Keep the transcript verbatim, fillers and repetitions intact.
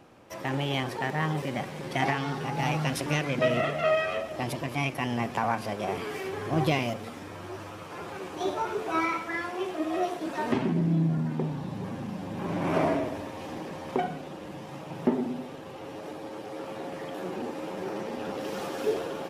Kami yang sekarang tidak jarang ada ikan segar, jadi ikan segarnya ikan tawar saja, mujair.